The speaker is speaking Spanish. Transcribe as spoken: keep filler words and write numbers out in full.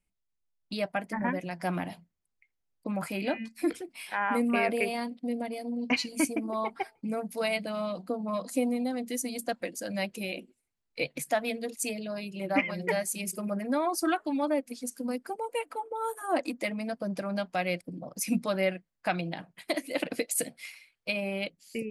y aparte Ajá. mover la cámara, como Halo. Mm. Ah, Me ok, ok. marean, me marean muchísimo, no puedo, como genuinamente soy esta persona que eh, está viendo el cielo y le da vueltas y es como de, no, solo acomódate, y es como de, ¿cómo me acomodo? Y termino contra una pared como sin poder caminar de reversa. Eh, Sí.